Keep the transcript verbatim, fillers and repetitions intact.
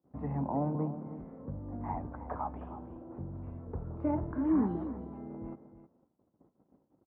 To him only and Cubby. Jet,